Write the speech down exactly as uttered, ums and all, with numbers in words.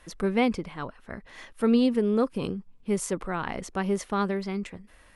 was prevented, however, from even looking his surprise by his father's entrance.